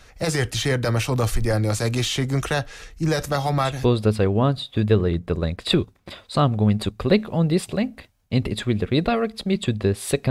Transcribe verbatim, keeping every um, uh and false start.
Ezért is érdemes odafigyelni az egészségünkre, illetve ha már... Suppose that I want to delete the link too. So I'm going to click on this link and it will redirect me to the second